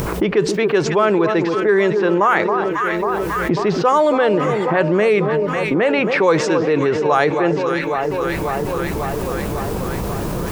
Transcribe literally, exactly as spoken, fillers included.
He could speak as one with experience in life. You see, Solomon had made many choices in his life, and